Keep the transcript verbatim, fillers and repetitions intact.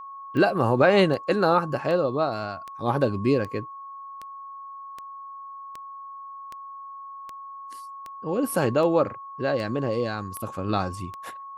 لا ما هو بقى ينقي لنا واحدة حلوة بقى، واحدة كبيرة كده. هو لسه هيدور؟ لا يعملها ايه يا عم، استغفر الله العظيم.